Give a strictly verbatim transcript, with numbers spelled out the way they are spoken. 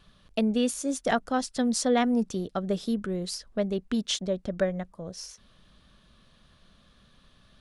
And this is the accustomed solemnity of the Hebrews when they pitch their tabernacles.